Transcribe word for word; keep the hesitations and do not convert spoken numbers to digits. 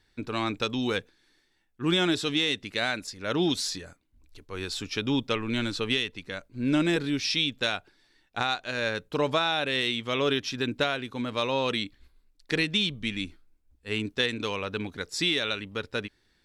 millenovecentonovantadue l'Unione Sovietica, anzi la Russia, che poi è succeduta all'Unione Sovietica, non è riuscita a eh, trovare i valori occidentali come valori credibili, e intendo la democrazia, la libertà di...